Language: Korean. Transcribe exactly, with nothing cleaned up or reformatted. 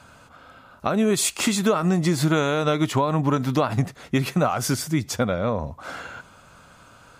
아니 왜 시키지도 않는 짓을 해. 나 이거 좋아하는 브랜드도 아닌데 이렇게 나왔을 수도 있잖아요.